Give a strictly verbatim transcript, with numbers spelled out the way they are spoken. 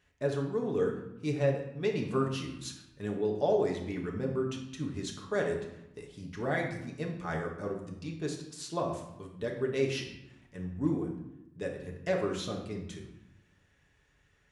As a ruler, he had many virtues, and it will always be remembered to his credit that he dragged the empire out of the deepest slough of degradation and ruin that it had ever sunk into.